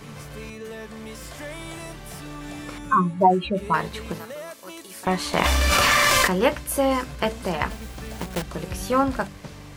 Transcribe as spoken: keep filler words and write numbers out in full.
А, да, еще парочку. Вот и Фраше. Коллекция Эте. Это коллекцион, как